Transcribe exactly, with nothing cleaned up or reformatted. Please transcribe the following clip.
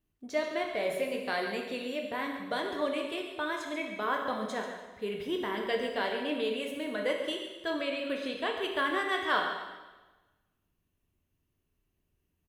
जब मैं पैसे निकालने के लिए बैंक बंद होने के पाँच मिनट बाद पहुंचा, फिर भी बैंक अधिकारी ने मेरी इसमें मदद की, तो मेरी खुशी का ठिकाना न था।